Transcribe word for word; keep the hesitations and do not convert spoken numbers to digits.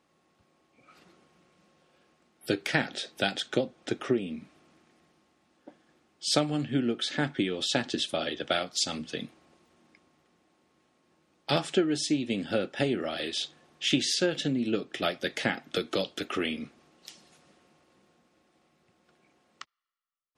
The cat that got the cream. Someone who looks happy or satisfied about something. After receiving her pay rise, she certainly looked like the cat that got the cream.